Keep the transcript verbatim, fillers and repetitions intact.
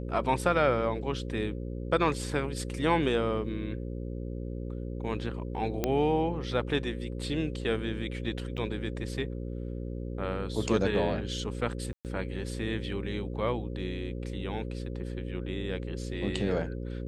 Avant ça, là, en gros, j'étais pas dans le service client, mais euh, comment dire? En gros, j'appelais des victimes qui avaient vécu des trucs dans des V T C, euh, Ok, soit d'accord, ouais. des chauffeurs qui s'étaient fait agresser, violer ou quoi, ou des clients qui s'étaient fait violer, agresser, Ok, ouais. euh,